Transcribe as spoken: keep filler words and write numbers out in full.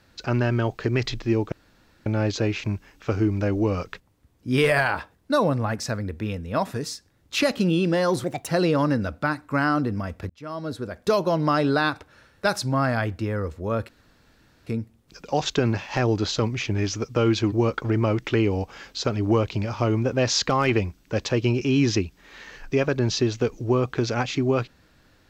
and they're more committed to the organisation for whom they work. Yeah, no one likes having to be in the office. Checking emails with the telly on in the background, in my pyjamas with a dog on my lap. That's my idea of working. The often held assumption is that those who work remotely or certainly working at home, that they're skiving, they're taking it easy. The evidence is that workers actually working